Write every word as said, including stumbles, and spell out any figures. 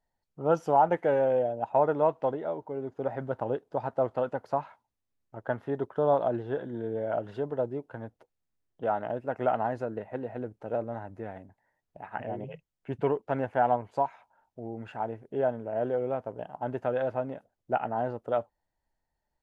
بس وعندك آه، يعني حوار اللي هو الطريقة، وكل دكتور يحب طريقته حتى لو طريقتك صح. كان في دكتورة الج- الجبرا دي، وكانت يعني قالت لك لا، انا عايزه اللي يحل يحل بالطريقه اللي انا هديها هنا. ايوه. يعني في طرق تانية فعلا صح، ومش عارف ايه. يعني العيال يقولوا لها طب يعني عندي طريقه تانية، لا انا عايز الطريقه